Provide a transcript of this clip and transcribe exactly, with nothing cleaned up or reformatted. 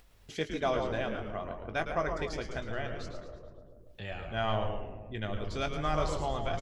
fifty dollars a day on that product, but that product takes like ten grand to start. Yeah. Now, you know, so that's not a small investment.